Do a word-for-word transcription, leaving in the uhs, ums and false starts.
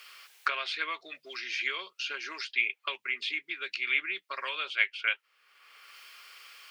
que la seva composició s'ajusti al principi d'equilibri per raó de sexe.